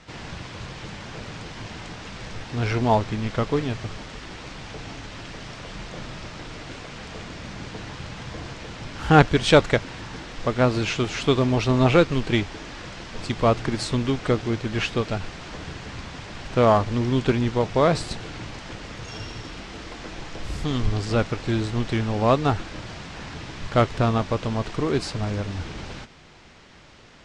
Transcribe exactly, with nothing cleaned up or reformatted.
Нажималки никакой нету. А, перчатка показывает, что что-то можно нажать внутри. Типа открыть сундук какой-то или что-то. Так, ну внутрь не попасть. Хм, заперто изнутри, ну ладно. Как-то она потом откроется, наверное.